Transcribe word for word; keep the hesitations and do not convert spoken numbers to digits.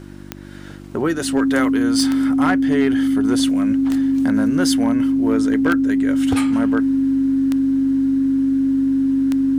The way this worked out is I paid for this one, and then this one was a birthday gift. My birthday